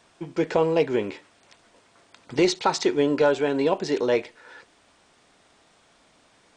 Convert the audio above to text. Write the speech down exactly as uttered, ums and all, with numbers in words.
Rubicon leg ring. This plastic ring goes around the opposite leg